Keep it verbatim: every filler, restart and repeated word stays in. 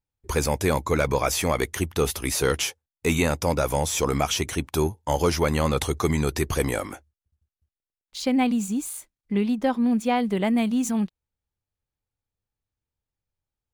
Présenté en collaboration avec Cryptost Research, ayez un temps d'avance sur le marché crypto en rejoignant notre communauté premium. Chainalysis, le leader mondial de l'analyse en